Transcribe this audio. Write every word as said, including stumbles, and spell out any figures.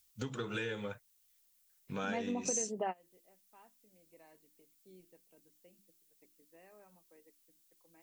do problema. Mas... Mas uma curiosidade, é fácil migrar de pesquisa para docência, se você quiser, ou é uma coisa que você começa